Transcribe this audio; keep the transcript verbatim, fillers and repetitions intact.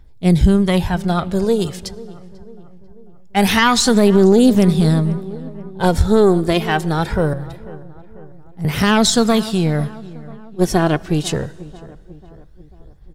in whom they have not believed? And how shall they believe in him of whom they have not heard? And how shall they hear without a preacher?